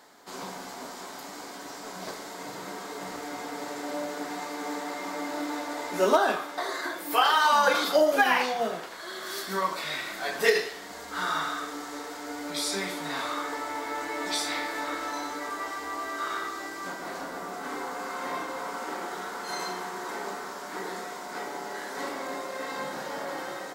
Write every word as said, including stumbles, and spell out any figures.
He's alive! Wow, he's oh, back! You're okay. I did it. You're safe now. You're safe.